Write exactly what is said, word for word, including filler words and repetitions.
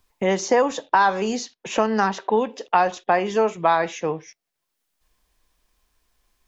Els seus avis són nascuts als Països Baixos.